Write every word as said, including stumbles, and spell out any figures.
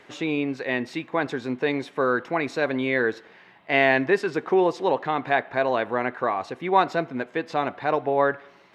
machines and sequencers and things for twenty-seven years, and this is the coolest little compact pedal I've run across. If you want something that fits on a pedal board,